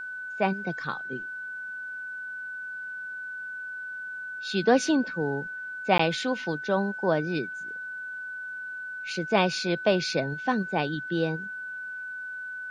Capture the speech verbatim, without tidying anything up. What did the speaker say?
三的考虑。许多信徒在舒服中过日子，实在是被神放在一边，